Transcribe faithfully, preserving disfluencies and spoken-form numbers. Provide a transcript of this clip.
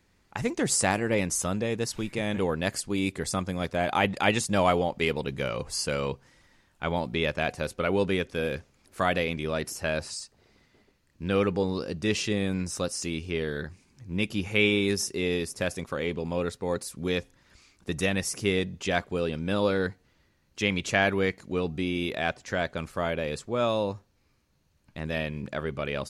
I think there's Saturday and Sunday this weekend or next week or something like that. I, I just know I won't be able to go, so I won't be at that test, but I will be at the Friday Indy Lights test. Notable additions, let's see here. Nikki Hayes is testing for Able Motorsports with the Dennis Kid, Jack William Miller. Jamie Chadwick will be at the track on Friday as well. And then everybody else